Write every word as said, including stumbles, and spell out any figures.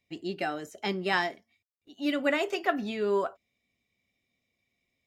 egos. And yet, you know, when I think of you,